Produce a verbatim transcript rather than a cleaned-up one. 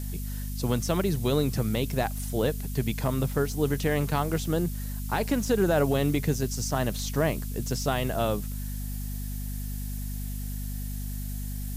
So when somebody's willing to make that flip to become the first libertarian congressman, I consider that a win because it's a sign of strength. It's a sign of